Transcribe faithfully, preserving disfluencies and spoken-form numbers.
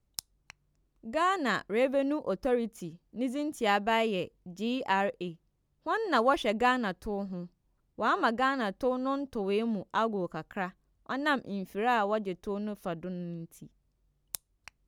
Ghana Revenue Authority ne din tiabaa yɛ G R A. Hɔn na wɔhwɛ Ghana tow ho. Wɔama Ghana tow no ntowee mu agow kakra ɔnam mfiri a wɔgye tow no fa do no nti.